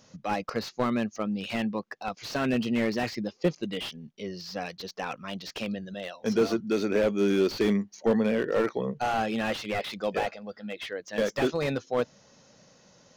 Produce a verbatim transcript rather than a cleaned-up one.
by Chris Foreman from the Handbook uh, for Sound Engineers. Actually, the fifth edition is uh, just out. Mine just came in the mail. And so. does it does it have the, the same Foreman article in it? Uh, you know, I should actually go back yeah. and look and make sure it's in. Yeah, it's definitely in the fourth.